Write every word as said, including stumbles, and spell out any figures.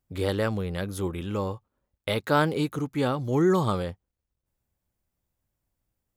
गेल्या म्हयन्याक जोडिल्लो एकान एक रुपया मोडलो हावें.